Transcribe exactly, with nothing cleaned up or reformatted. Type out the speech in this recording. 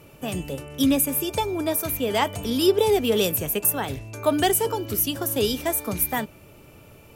y necesitan una sociedad libre de violencia sexual. Conversa con tus hijos e hijas constantemente.